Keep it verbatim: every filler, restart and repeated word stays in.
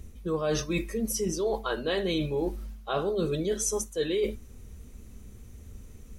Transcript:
Il n'aura joué qu'une saison à Nanaimo avant de venir s'installer